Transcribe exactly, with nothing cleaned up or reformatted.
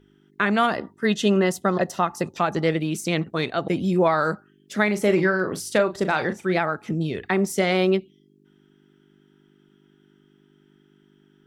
I'm not preaching this from a toxic positivity standpoint of that you are trying to say that you're stoked about your three hour commute. I'm saying